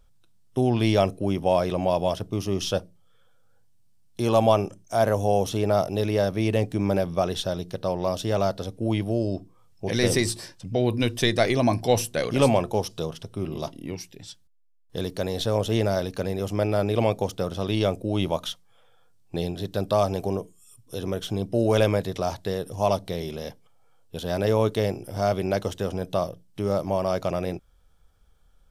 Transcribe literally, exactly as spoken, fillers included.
tule liian kuivaa ilmaa, vaan se pysyy se ilman R H siinä neljä ja viisikymmentä välissä, eli ollaan siellä, että se kuivuu. Eli se, siis puhut nyt siitä ilman kosteudesta? Ilman kosteudesta, kyllä. Justiinsa. Eli niin se on siinä, eli niin jos mennään ilman kosteudessa liian kuivaksi, niin sitten taas niin kun esimerkiksi niin puuelementit lähtee halkeilemaan. Ja sehän ei oikein häävin näköistä, jos niitä työmaan aikana niin